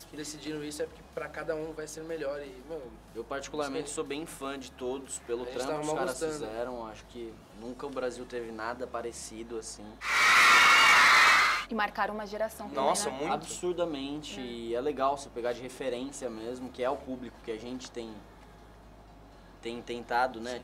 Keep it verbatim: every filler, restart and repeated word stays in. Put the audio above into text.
que decidiram isso é porque pra cada um vai ser melhor. E, meu, eu particularmente sou bem fã de todos, pelo trampo que os caras gostando. fizeram. Acho que nunca o Brasil teve nada parecido assim. E marcaram uma geração também, Nossa, né? muito. Absurdamente. É. E é legal você pegar de referência mesmo, que é o público que a gente tem, tem tentado, né?